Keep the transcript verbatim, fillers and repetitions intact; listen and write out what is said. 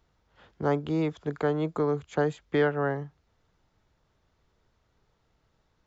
нагиев на каникулах часть первая